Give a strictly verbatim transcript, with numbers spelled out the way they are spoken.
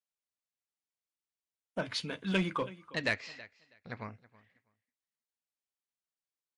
Εντάξει, ναι, λογικό. Εντάξει, λοιπόν.